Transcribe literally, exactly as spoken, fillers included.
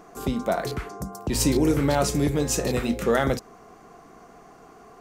feedback. You see all of the mouse movements and any parameters